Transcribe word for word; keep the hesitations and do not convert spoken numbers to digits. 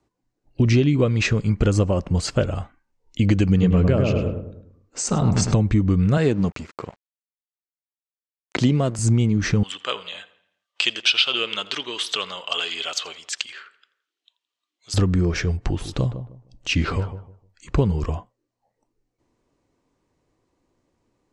Udzieliła mi się imprezowa atmosfera i gdyby nie bagaże, sam wstąpiłbym na jedno piwko. Klimat zmienił się zupełnie, kiedy przeszedłem na drugą stronę Alei Racławickich. Zrobiło się pusto, cicho i ponuro.